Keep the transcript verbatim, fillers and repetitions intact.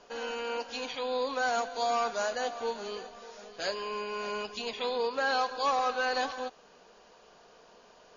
فانكحوا ما طاب لكم فانكحوا ما طاب لكم